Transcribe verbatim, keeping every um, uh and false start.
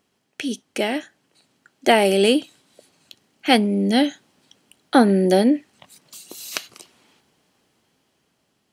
pike, deilig, hendene, anden.